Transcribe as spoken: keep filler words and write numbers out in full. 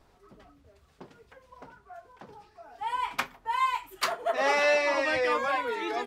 Hey! Oh my God!